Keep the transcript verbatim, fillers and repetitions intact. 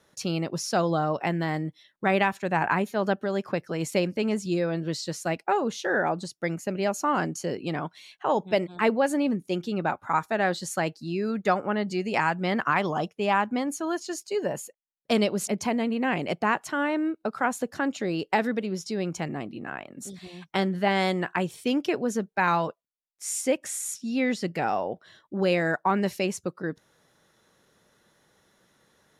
It was solo. And then right after that, I filled up really quickly. Same thing as you. And was just like, oh, sure, I'll just bring somebody else on to, you know, help. Mm-hmm. And I wasn't even thinking about profit. I was just like, you don't want to do the admin. I like the admin. So let's just do this. And it was a ten ninety-nine. At that time, across the country, everybody was doing ten ninety-nines. Mm-hmm. And then I think it was about six years ago where on the Facebook group,